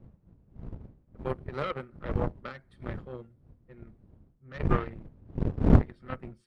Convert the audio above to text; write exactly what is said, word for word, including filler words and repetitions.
About eleven, I walked back to my home in Maybury because nothing